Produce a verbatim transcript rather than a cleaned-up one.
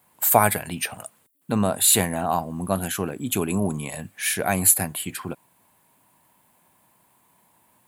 发展历程了。那么显然啊，我们刚才说了，一九零五年是爱因斯坦提出了